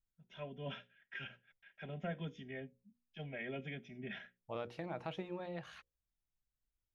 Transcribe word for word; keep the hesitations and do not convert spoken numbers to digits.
差不多，可可能再过几年就没了这个景点。我的天呐，它是因为海